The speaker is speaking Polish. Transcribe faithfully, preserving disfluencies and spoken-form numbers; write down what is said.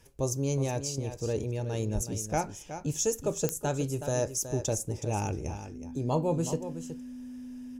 pozmieniać, pozmieniać niektóre imiona i nazwiska, nazwiska i wszystko, i wszystko przedstawić we współczesnych realiach. I mogłoby się